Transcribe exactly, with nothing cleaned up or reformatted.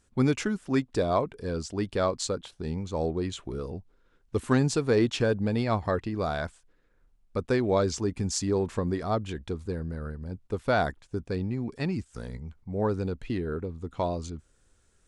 When the truth leaked out, as leak out such things always will, the friends of H had many a hearty laugh, but they wisely concealed from the object of their merriment the fact that they knew anything more than appeared of the cause of